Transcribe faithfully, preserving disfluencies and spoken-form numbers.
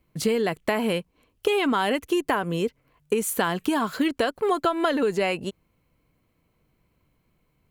مجھے لگتا ہے کہ عمارت کی تعمیر اس سال کے آخر تک مکمل ہو جائے گی۔